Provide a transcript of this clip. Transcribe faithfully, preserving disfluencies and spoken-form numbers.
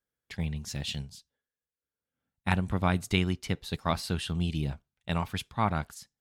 training sessions. Adam provides daily tips across social media and offers products